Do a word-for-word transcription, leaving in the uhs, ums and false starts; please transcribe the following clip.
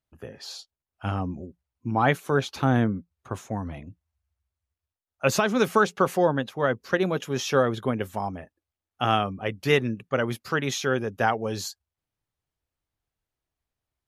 this. Um, my first time performing, aside from the first performance where I pretty much was sure I was going to vomit, um, I didn't, but I was pretty sure that that was